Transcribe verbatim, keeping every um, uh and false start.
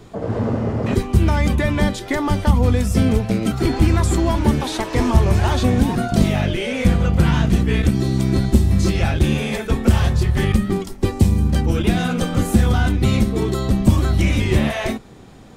Na internet quer marcar rolezinho, empina sua moto, achar que é malandragem. Dia lindo pra viver, dia lindo pra te ver, olhando pro seu amigo, porque é